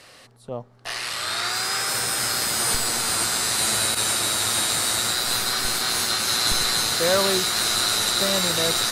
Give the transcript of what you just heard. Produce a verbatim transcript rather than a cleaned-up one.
So. Barely standing this.